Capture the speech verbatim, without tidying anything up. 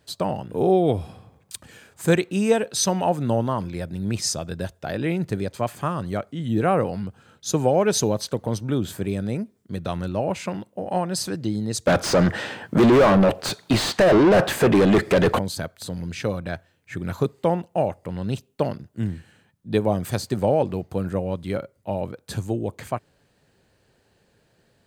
stan. Oh. För er som av någon anledning missade detta eller inte vet vad fan jag yrar om, så var det så att Stockholms Bluesförening med Danne Larsson och Arne Svedin i spetsen ville göra något istället för det lyckade koncept som de körde tjugosjutton, arton och nitton. Mm. Det var en festival då på en radie av två kvart.